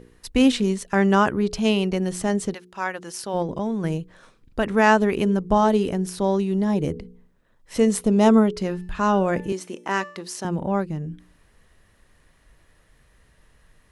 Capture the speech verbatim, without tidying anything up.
Species are not retained in the sensitive part of the soul only, but rather in the body and soul united, since the memorative power is the act of some organ.